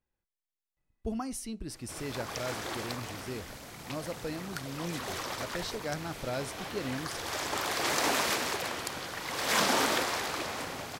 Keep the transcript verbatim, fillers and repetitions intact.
Por mais simples que seja a frase que queremos dizer, nós apanhamos muito até chegar na frase que queremos